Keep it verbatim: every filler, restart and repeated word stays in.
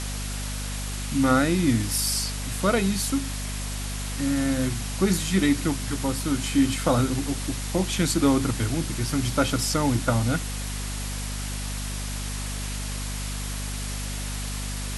Mas, fora isso, é, coisas de direito que eu, que eu posso te, te falar. O- o- Qual que tinha sido a outra pergunta? Questão de taxação e tal, né?